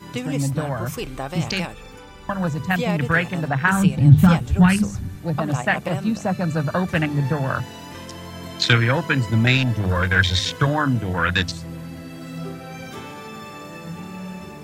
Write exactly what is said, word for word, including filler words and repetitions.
Du lyssnar på Skilda vägar. One was attempting to break into the house and shot twice within a, sec- a few seconds of opening the door. So he opens the main door. There's a storm door that's